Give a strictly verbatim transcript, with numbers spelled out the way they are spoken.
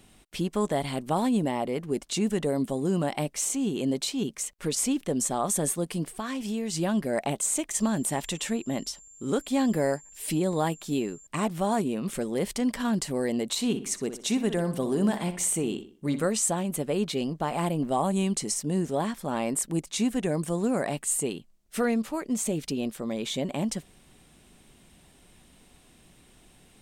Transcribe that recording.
People that had volume added with Juvederm Voluma X C in the cheeks perceived themselves as looking five years younger at six months after treatment. Look younger, feel like you. Add volume for lift and contour in the cheeks with Juvederm Voluma X C. Reverse signs of aging by adding volume to smooth laugh lines with Juvederm Volure X C. For important safety information and to